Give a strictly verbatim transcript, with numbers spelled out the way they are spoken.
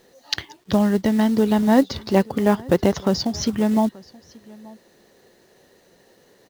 Dans le domaine de la mode, la couleur peut être sensiblement